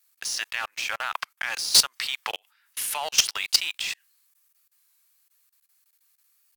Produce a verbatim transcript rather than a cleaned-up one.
sit down and shut up, as some people falsely teach.